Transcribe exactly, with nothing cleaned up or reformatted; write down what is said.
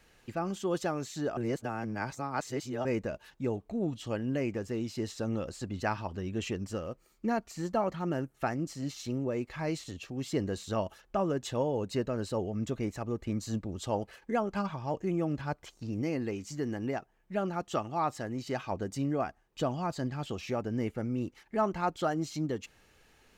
比方说像是 NASA 学习类的有固醇类的这一些生饵是比较好的一个选择。那直到它们繁殖行为开始出现的时候，到了求偶阶段的时候，我们就可以差不多停止补充，让它好好运用它体内累积的能量，让它转化成一些好的精卵，转化成它所需要的内分泌，让它专心的